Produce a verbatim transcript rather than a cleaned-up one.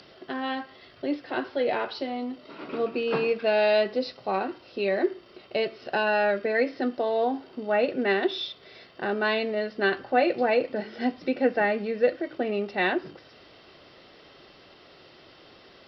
Uh, least costly option will be the dishcloth here. It's a very simple white mesh. Uh, mine is not quite white, but that's because I use it for cleaning tasks.